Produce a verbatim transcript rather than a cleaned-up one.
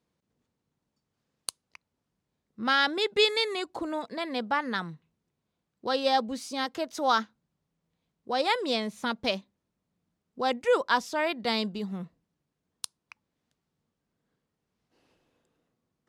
Maame bi ne ne kunu ne ne ba nam. Wɔyɛ abusua ketewa. Wɔyɛ mmeɛnsa pɛ. Wɔaduru asɔredan bi ho.